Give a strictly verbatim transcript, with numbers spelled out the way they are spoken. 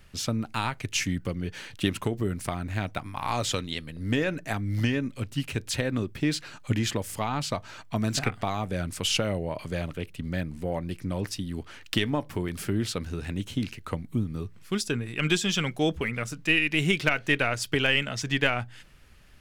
sådan arketyper med James Coburn-faren her, der er meget sådan, jamen, mænd er mænd, og de kan tage noget pis, og de slår fra sig, og man skal ja. bare være en forsørger og være en rigtig mand, hvor Nick Nolte jo gemmer på en følsomhed, han ikke helt kan komme ud med. Fuldstændig. Jamen, det synes jeg er nogle gode pointer. Altså, det, det er helt klart det, der spiller ind. Altså, de der